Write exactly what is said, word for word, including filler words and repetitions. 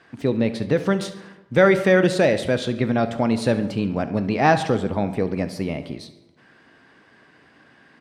field makes a difference. Very fair to say, especially given how twenty seventeen went when the Astros at home field against the Yankees.